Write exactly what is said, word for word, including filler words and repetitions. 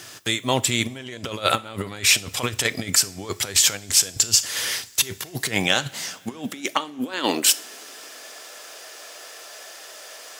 the multi-million dollar amalgamation of polytechnics and workplace training centres, Te Pūkenga will be unwound.